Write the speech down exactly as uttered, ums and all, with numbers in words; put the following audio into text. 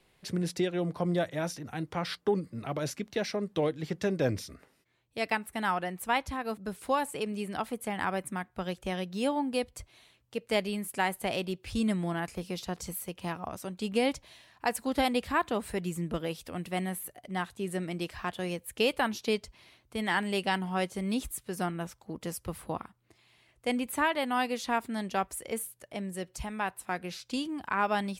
Das Ministerium kommen ja erst in ein paar Stunden, aber es gibt ja schon deutliche Tendenzen. Ja, ganz genau, denn zwei Tage bevor es eben diesen offiziellen Arbeitsmarktbericht der Regierung gibt, gibt der Dienstleister A D P eine monatliche Statistik heraus. Und die gilt als guter Indikator für diesen Bericht. Und wenn es nach diesem Indikator jetzt geht, dann steht den Anlegern heute nichts besonders Gutes bevor. Denn die Zahl der neu geschaffenen Jobs ist im September zwar gestiegen, aber nicht